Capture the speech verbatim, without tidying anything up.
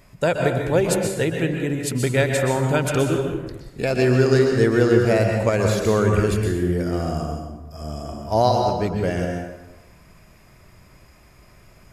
that big a place, but they've been getting some big acts for a long time, still do. Yeah, they really, they really have had quite a storied history. Uh, uh, all the big band